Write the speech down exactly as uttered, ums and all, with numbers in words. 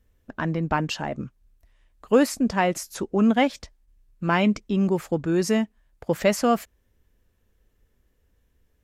an den Bandscheiben. Größtenteils zu Unrecht, meint Ingo Froboese, Professor